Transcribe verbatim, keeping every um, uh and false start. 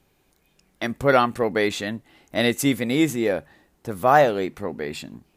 and put on probation, and it's even easier to violate probation.